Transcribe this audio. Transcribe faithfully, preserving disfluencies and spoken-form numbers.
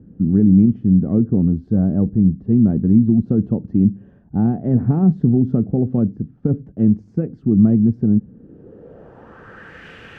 really mentioned Ocon as uh, Alpine teammate, but he's also top ten. Uh, and Haas have also qualified to fifth and sixth with Magnussen and